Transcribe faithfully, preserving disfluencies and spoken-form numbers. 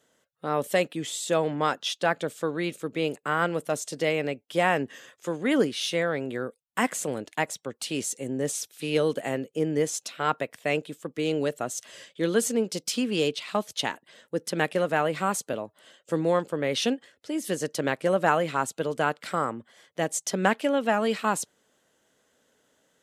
Wow, thank you so much, Doctor Farid, for being on with us today, and again, for really sharing your excellent expertise in this field and in this topic. Thank you for being with us. You're listening to T V H Health Chat with Temecula Valley Hospital. For more information, please visit Temecula Valley Hospital dot com. That's Temecula Valley Hospital.